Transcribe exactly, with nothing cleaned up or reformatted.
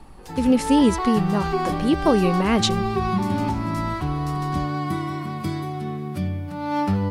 even if these be not the people you imagine.